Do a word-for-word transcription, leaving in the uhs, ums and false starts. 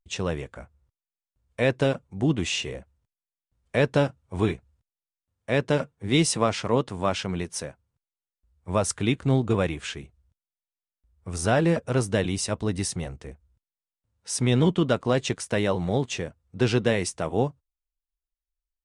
человека. Это будущее. Это вы. Это весь ваш род в вашем лице. Воскликнул говоривший. В зале раздались аплодисменты. С минуту докладчик стоял молча, дожидаясь того,